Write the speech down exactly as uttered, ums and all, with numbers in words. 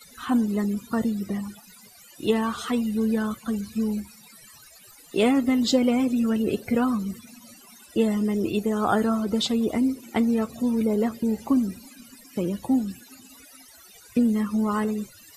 حملا قريبا يا حي يا قيوم يا ذا الجلال والإكرام يا من إذا أراد شيئا أن يقول له كن فيكون إنه عليك